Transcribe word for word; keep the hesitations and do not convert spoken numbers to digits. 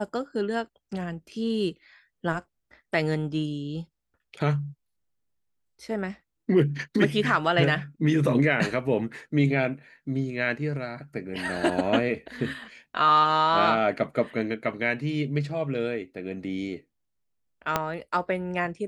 แล้วก็คือเลือกงานที่รักแต่เงินดีฮะใช่ไหมมีเมื่อกี้ถามว่าอะไรนะมีสองอย่างครับผมมีงานมีงานที่รักแต่เงินน้อยอ๋ออ่ากับกับกับกับงานที่ไม่ชอบเลยแต่เงินดีเอาเอาเป็นงานที่